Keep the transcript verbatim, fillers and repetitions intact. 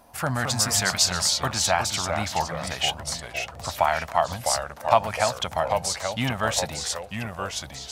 For emergency, for emergency services, services or disaster, or disaster relief organizations, organizations. For fire departments, for fire departments public health departments, public health universities, departments, universities,